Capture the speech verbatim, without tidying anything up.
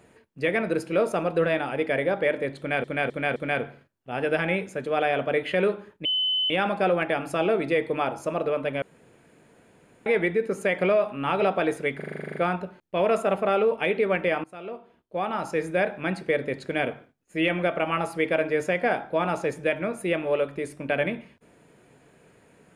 జగన్ దృష్టిలో సమర్థుడైన అధికారిగా పేరు తెచ్చుకున్నారు. రాజధాని, సచివాలయాల పరీక్షలు, నియామకాలు వంటి అంశాల్లో విజయ్ కుమార్ సమర్థవంతంగా. అలాగే విద్యుత్ శాఖలో నాగులపల్లి శ్రీకాంత్, పౌర సరఫరాలు, ఐటీ వంటి అంశాల్లో కోన శశిధర్ మంచి పేరు తెచ్చుకున్నారు. సీఎంగా ప్రమాణ స్వీకారం చేశాక కోన శశిధర్ను సీఎంఓలోకి తీసుకుంటారని